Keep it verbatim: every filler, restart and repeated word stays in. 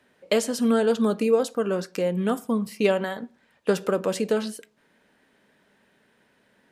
Ese es uno de los motivos por los que no funcionan los propósitos